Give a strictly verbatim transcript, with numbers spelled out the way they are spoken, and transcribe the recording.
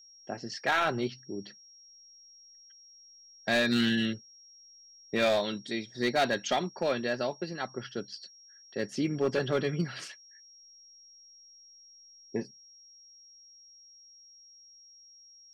Das ist gar nicht gut. Ähm, ja, und ich sehe gerade, der Trump Coin, der ist auch ein bisschen abgestürzt. Der hat sieben Prozent heute minus. Ist,